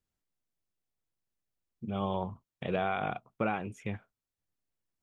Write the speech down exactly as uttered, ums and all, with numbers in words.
No, era Francia.